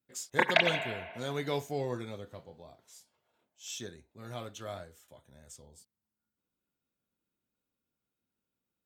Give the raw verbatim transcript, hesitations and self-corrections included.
Hit the blinker. And then we go forward another couple blocks. Shitty. Learn how to drive, fucking assholes.